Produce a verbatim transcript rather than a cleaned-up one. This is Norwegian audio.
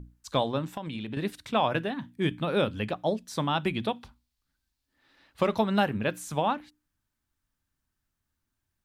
Skal en familiebedrift klare det uten å ødelegge alt som er bygget opp? For å komme nærmere et svar